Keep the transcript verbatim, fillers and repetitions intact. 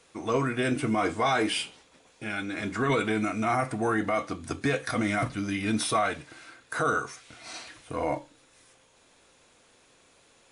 load it into my vise and, and drill it in and not have to worry about the, the bit coming out through the inside curve. So